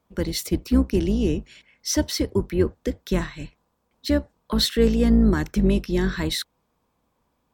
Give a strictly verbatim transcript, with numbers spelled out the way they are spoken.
परिस्थितियों के लिए सबसे उपयुक्त क्या है? जब ऑस्ट्रेलियन माध्यमिक या हाई